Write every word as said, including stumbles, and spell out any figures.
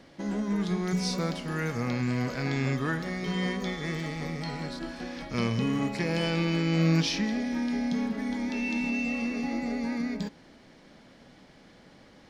With such rhythm and grace, who can she